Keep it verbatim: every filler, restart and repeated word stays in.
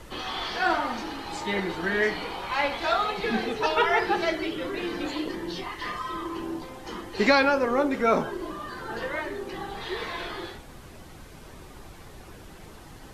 This game is rigged. I told you it's hard because we can beat me. You got another run to go.